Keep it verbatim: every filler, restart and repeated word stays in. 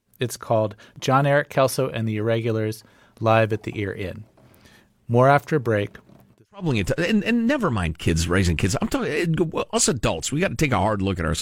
It's called John Eric Kelso and the Irregulars live at the Ear Inn. More after break. Probably, and, and never mind kids raising kids. I'm talking us adults. We got to take a hard look at ourselves.